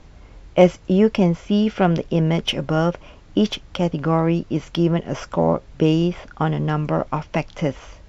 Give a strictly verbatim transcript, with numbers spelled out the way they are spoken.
As you can see from the image above, each category is given a score based on a number of factors.